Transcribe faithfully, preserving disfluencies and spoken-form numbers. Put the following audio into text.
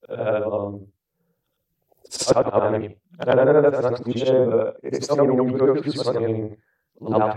Um, sad, I mean, I don't know if that's not cliche, but it's not the only go-to something loud.